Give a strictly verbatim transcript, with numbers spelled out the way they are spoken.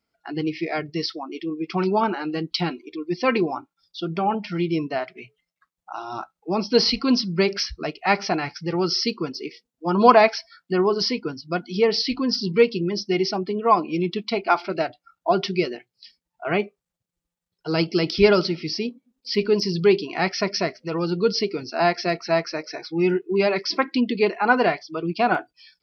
and then if you add this one, it will be twenty-one, and then ten, it will be thirty-one. So don't read in that way. Uh, once the sequence breaks, like x and x, there was a sequence. If one more x, there was a sequence, but here sequence is breaking means there is something wrong. You need to take after that all together. Alright, like like here also, if you see, sequence is breaking, x x x, there was a good sequence, x x x x x, we we are expecting to get another x, but we cannot.